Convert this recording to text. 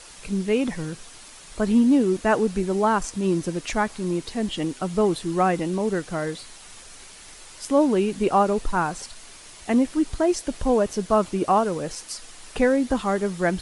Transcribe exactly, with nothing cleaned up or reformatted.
conveyed her, but he knew that would be the last means of attracting the attention of those who ride in motor cars. Slowly the auto passed, and if we placed the poets above the autoists, carried the heart of Rem